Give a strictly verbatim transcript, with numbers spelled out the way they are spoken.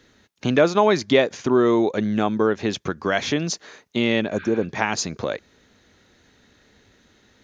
He doesn't always get through a number of his progressions in a given passing play.